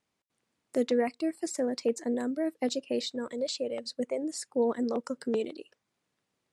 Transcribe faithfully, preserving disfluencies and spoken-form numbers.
The Director facilitates a number of educational initiatives within the school and local community.